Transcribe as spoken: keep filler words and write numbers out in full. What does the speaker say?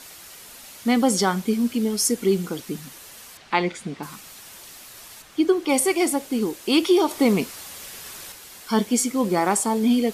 मैं बस जानती हूँ कि मैं उससे प्रेम करती हूँ, एलेक्स ने कहा। कि तुम कैसे कह सकती हो एक ही हफ्ते में? हर किसी को ग्यारह साल नहीं लगते।